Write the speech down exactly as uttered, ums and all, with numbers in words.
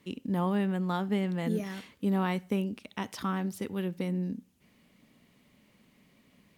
know him and love him. And, yeah. you know, I think at times it would have been